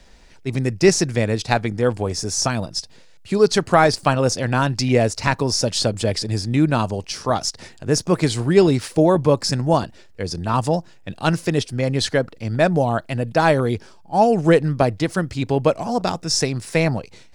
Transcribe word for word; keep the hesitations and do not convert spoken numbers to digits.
leaving the disadvantaged having their voices silenced. Pulitzer Prize finalist Hernan Diaz tackles such subjects in his new novel, Trust. Now, this book is really four books in one. There's a novel, an unfinished manuscript, a memoir, and a diary, all written by different people, but all about the same family.